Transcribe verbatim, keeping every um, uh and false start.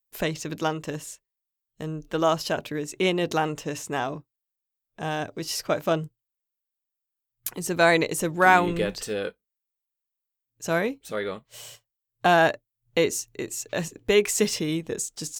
fate of Atlantis. And the last chapter is in Atlantis now, uh, which is quite fun. It's a very, it's a round... You get to... Sorry? Sorry, go on. Uh, it's, it's a big city that's just